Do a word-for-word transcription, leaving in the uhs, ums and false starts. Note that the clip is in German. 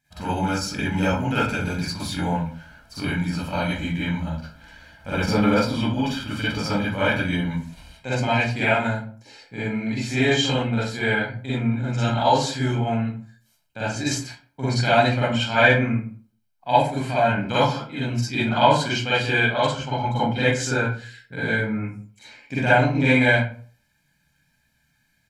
worum es eben Jahrhunderte in der Diskussion zu eben diese Frage gegeben hat. Alexander, wärst du so gut, du wirst das an dich weitergeben? Das mache ich gerne. Ich sehe schon, dass wir in unseren Ausführungen, das ist uns gar nicht beim Schreiben aufgefallen, doch uns in Ausgespräche, ausgesprochen komplexe ähm, Gedankengänge